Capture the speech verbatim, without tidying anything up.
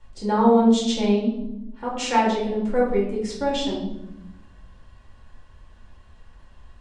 Do not want to chain. How tragic and appropriate the expression.